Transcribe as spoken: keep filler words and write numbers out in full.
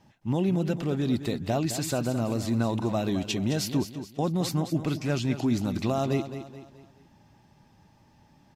Molimo da provjerite da li se sada nalazi na odgovarajućem mjestu, odnosno u prtljažniku iznad glave.